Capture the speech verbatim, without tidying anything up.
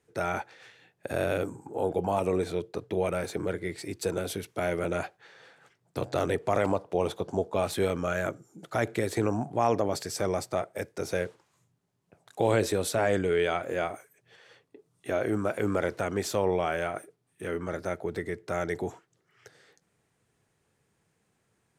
että onko mahdollisuutta tuoda esimerkiksi itsenäisyyspäivänä tota, niin paremmat puoliskot mukaan syömään ja kaikkea siinä on valtavasti sellaista, että se koheesio säilyy ja, ja, ja ymmärretään missä ollaan ja, ja ymmärretään kuitenkin tämä niinku